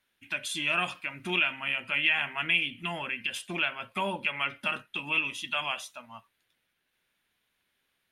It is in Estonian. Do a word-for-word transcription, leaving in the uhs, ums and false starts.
peaks siia rohkem tulema ja ka jääma neid noori, kes tulevad kaugemalt Tartu võlusid avastama.